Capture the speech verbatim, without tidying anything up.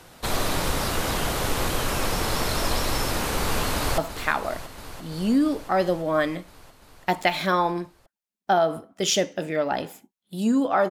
of power. You are the one at the helm of the ship of your life. You are